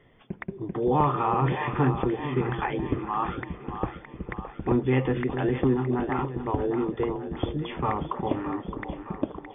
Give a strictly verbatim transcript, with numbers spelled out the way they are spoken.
Bohrer anzugreifen macht. Und wird das jetzt alles schon nochmal abbauen und dann tiefer kommen.